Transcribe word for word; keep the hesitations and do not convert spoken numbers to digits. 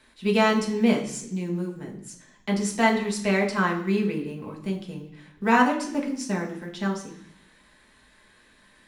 She began to miss new movements, and to spend her spare time rereading or thinking, rather to the concern of her Chelsea.